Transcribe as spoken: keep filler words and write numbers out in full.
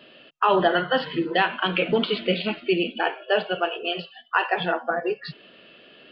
Haurà de descriure en què consisteix l'activitat d'esdeveniments aquasofàrics.